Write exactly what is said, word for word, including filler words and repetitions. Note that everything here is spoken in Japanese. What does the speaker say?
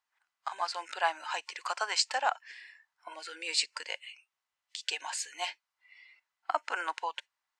Amazon プライム入ってる方でしたら Amazon Music で聴けますね。Apple のポー